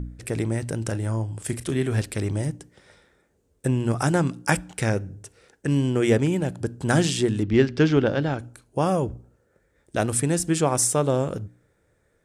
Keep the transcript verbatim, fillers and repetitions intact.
الكلمات أنت اليوم فيك تقولي له هالكلمات، إنه أنا مأكد إنه يمينك بتنجي اللي بيلتجوا لإلك. واو. لأنه في ناس بيجوا على الصلاة